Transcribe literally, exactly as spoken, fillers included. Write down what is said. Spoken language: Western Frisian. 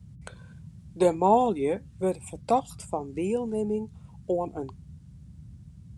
De manlju wurde fertocht fan dielnimming oan in